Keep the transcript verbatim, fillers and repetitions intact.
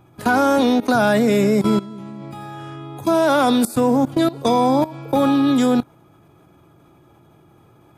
ทางไกลความสุขยังอบอุ่นอยู่